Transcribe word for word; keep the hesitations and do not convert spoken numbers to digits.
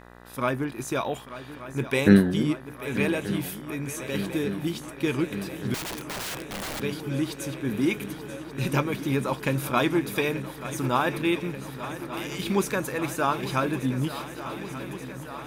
Freiwild ist ja auch eine Band, die relativ ins rechte Licht gerückt wird, im rechten Licht sich bewegt. Da möchte ich jetzt auch kein Freiwild-Fan zu nahe treten. Ich muss ganz ehrlich sagen, ich halte die nicht